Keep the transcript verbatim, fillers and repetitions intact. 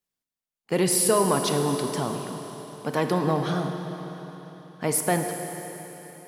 There is so much I want to tell you, but I don't know how. I spent